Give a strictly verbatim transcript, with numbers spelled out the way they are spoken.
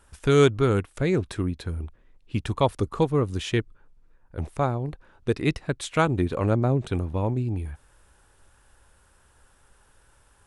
third bird failed to return, he took off the cover of the ship and found that it had stranded on a mountain of Armenia.